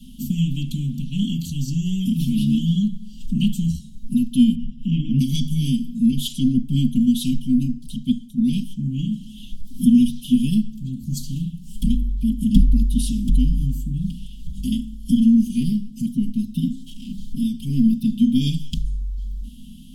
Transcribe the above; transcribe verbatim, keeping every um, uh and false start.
fait avec, euh, pareil, écrasé, écrasé, nature. Nature. Et alors après, lorsque le pain commençait à prendre un petit peu de couleur, oui. Il le retirait. Il croustillait. Oui, puis il l'aplatissait encore. Il foulait. Et il l'ouvrait, un coup aplati, et après il mettait du beurre